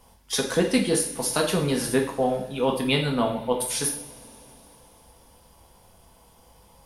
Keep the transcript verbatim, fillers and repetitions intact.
Czy krytyk jest postacią niezwykłą i odmienną od wszystkich?